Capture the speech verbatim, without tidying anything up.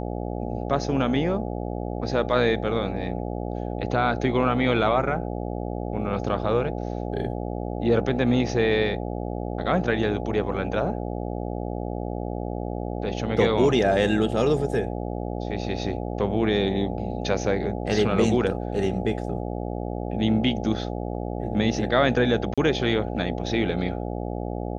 pasa un amigo, o sea, pa- eh, perdón, eh, está, estoy con un amigo en la barra, uno de los trabajadores, Sí. y de repente me dice, ¿acaba de entrar el Topuria por la entrada? Entonces yo me quedo como, Topuria, el luchador de U F C. sí, sí, sí, Topuria, ya sabes que El es una locura. invicto, el invicto. El Invictus. El Me dice, invicto. ¿acaba de entrar el Topuria? Y yo digo, nada, imposible, amigo.